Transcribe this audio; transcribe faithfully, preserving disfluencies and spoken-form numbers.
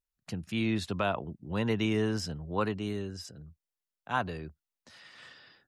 confused about when it is and what it is, and I do.